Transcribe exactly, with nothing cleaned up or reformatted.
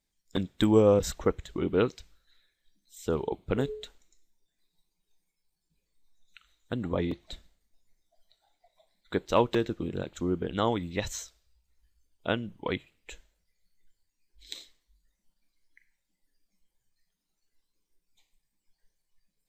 and do a script rebuild. So open it and wait. Script's outdated, we'd like to rebuild now, yes. And wait.